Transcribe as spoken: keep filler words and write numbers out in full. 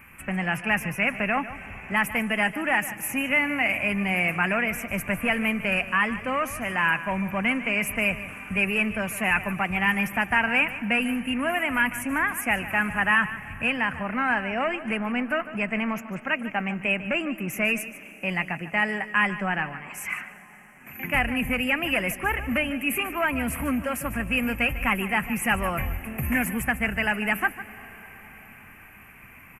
Suspenden las clases, ¿eh? Pero las temperaturas siguen en eh, valores especialmente altos. La componente este de vientos se acompañarán esta tarde. veintinueve de máxima se alcanzará en la jornada de hoy. De momento ya tenemos pues prácticamente veintiséis en la capital altoaragonesa. Carnicería Miguel Square, veinticinco años juntos ofreciéndote calidad y sabor. Nos gusta hacerte la vida fácil.